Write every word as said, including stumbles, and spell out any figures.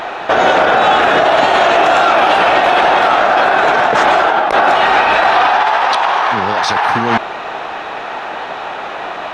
Oh, that's a cool.